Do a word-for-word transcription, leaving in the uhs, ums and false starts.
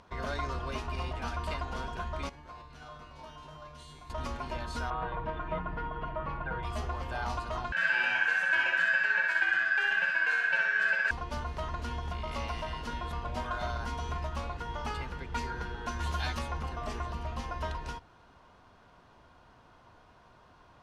Your regular weight gauge on a Kenworth or B P S I, you get thirty-four thousand on